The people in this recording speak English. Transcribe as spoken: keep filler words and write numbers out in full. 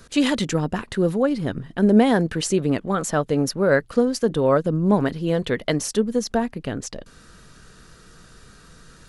She had to draw back to avoid him, and the man, perceiving at once how things were, closed the door the moment he entered and stood with his back against it.